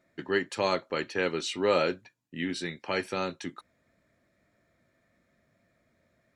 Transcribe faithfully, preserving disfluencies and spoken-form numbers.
A great talk by Tavis Rudd, Using Python to